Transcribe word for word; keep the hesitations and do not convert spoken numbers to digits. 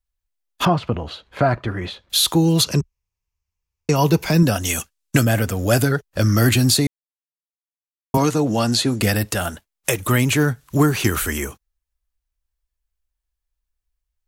Hospitals, factories, schools, and they all depend on you, no matter the weather, emergency, or the ones who get it done. At Grainger, we're here for you